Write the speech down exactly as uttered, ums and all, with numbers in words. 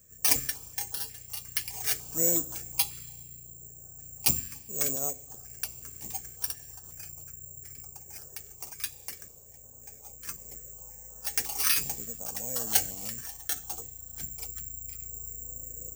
Root. Line up. Get that wire going.